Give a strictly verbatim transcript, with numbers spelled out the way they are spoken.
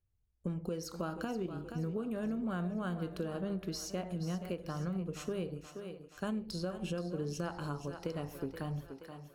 Omu kwezi kwa kabiri nibwo nyowe n'omwami wangye turabe nitwisya emyaka etaano omu bushwere kandi tuza kujaguriza aha Hotel Africana.